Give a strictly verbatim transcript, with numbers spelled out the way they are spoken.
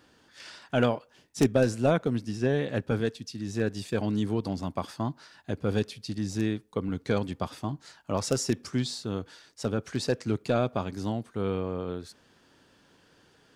Alors, ces bases-là, comme je disais, elles peuvent être utilisées à différents niveaux dans un parfum. Elles peuvent être utilisées comme le cœur du parfum. Alors ça, c'est plus, euh, ça va plus être le cas, par exemple, euh,